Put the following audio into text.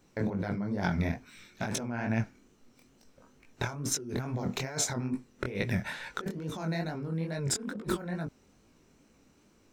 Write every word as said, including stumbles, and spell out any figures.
แรงกดดันบางอย่างเนี่ยอาจจะมานะทำสื่อทำพอดแคสต์ทำเพจเนี่ยก็จะมีข้อแนะนำนู่นนี่นั่นซึ่งก็เป็นข้อแนะนำ